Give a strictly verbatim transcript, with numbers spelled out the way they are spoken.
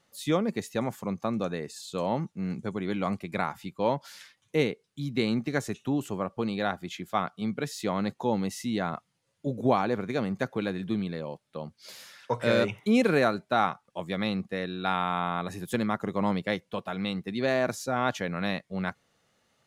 situazione che stiamo affrontando adesso, mh, proprio a livello anche grafico, è identica se tu sovrapponi i grafici, fa impressione come sia uguale praticamente a quella del duemilaotto. Okay. Eh, in realtà ovviamente la, la situazione macroeconomica è totalmente diversa, cioè non è una